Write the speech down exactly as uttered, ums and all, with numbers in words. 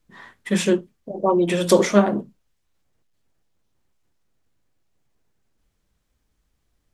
就是到底就是走出来了。